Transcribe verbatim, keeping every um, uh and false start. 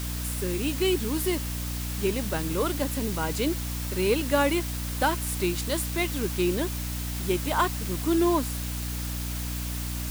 سٲری گٔیہ روٗزتھ ییٚلہ بنگلور گژھن واجیٚنۍ ریل گاڑِ تتھ سٹیشنس پیٹھ رُکییہِ نہٕ ییٚتہ اتھ رُکن اوس۔